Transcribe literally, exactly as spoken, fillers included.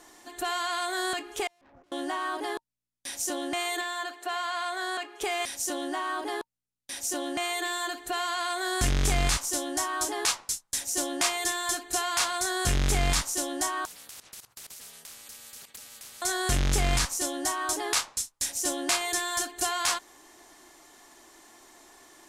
louder, so let out a podcast, so louder, so let out a podcast, so louder, so let out a podcast, so loud, podcast, so louder, so let out a